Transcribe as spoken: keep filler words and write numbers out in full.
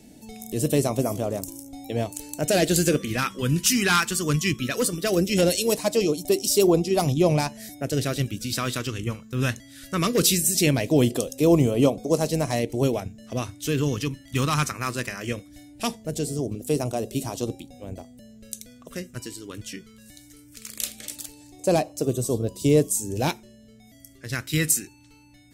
也是非常非常漂亮，有没有？那再来就是这个笔啦，文具啦，就是文具笔啦。为什么叫文具盒呢？因为它就有一堆一些文具让你用啦。那这个削铅笔记削一削就可以用了，对不对？那芒果其实之前也买过一个给我女儿用，不过她现在还不会玩，好不好？所以说我就留到她长大之后再给她用。好，那这就是我们的非常可爱的皮卡丘的笔，有看到 ？OK， 那这就是文具。再来，这个就是我们的贴纸啦，看一下贴纸。